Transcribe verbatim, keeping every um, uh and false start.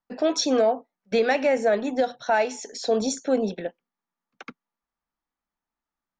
continent, des magasins Leader Price sont disponibles.